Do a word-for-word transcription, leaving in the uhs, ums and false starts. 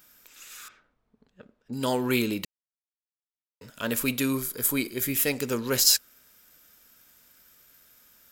not really doing. And if we do, if we if we think of the risk